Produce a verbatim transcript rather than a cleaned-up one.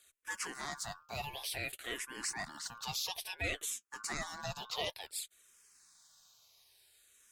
Get your hands on bottle of soft cashmere sweaters for just sixty bucks and try on leather jackets.